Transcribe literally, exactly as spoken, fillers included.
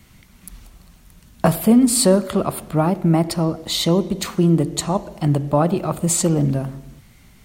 A thin circle of bright metal showed between the top and the body of the cylinder.